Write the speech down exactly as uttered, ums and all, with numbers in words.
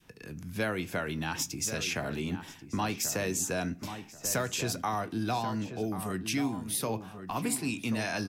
Very, very nasty, says Charlene. Nasty, says Mike Charlene. says um, Mike says, searches um, are long searches overdue. Are long so overdue. obviously in a,